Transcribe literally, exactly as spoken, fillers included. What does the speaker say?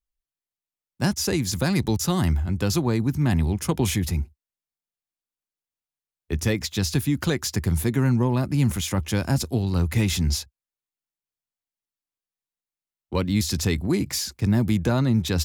That saves valuable time and does away with manual troubleshooting. It takes just a few clicks to configure and roll out the infrastructure at all locations. What used to take weeks can now be done in just